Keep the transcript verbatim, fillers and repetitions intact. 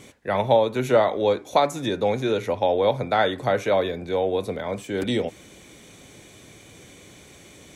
然后就是我画自己的东西的时候，我有很大一块是要研究我怎么样去利用